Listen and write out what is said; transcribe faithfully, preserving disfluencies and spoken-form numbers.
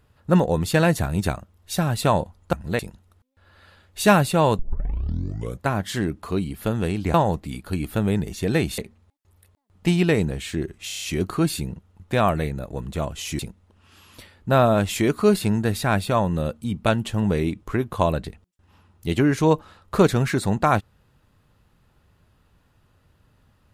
那么我们先来讲一讲下校等类型。下校大致可以分为两，到底可以分为哪些类型？第一类呢是学科型，第二类呢我们叫学型。那学科型的下校呢，一般称为 pre-college， 也就是说课程是从大